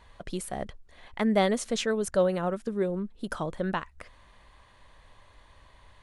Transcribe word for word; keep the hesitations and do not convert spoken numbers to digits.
he said. And then as Fisher was going out of the room, he called him back.